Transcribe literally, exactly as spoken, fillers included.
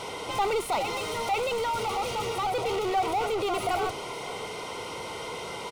Tamilisai pending లో ఉన్న మొత్తం పది బిల్లుల్లో మూడింటిని ప్రభుత్వం